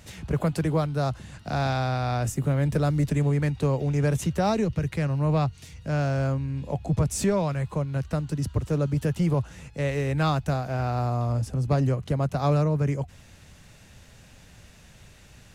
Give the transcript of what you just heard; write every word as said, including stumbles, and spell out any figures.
per quanto riguarda uh, sicuramente l'ambito di movimento universitario, perché è una nuova uh, occupazione con tanto di sportello abitativo è, è nata, uh, se non sbaglio chiamata Aula Roveri